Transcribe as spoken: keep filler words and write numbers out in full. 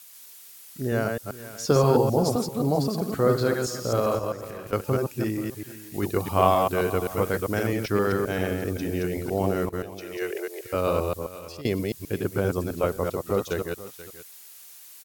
Yeah. So most of most of the projects, uh, definitely we do have the, the product manager and engineering owner or engineering uh, team. It depends on the type of the project.